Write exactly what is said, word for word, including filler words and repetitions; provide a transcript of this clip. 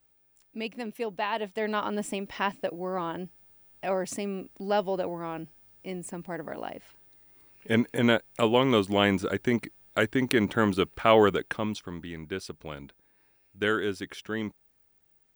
make them feel bad if they're not on the same path that we're on or same level that we're on in some part of our life. And and uh, along those lines, I think I think in terms of power that comes from being disciplined, there is extreme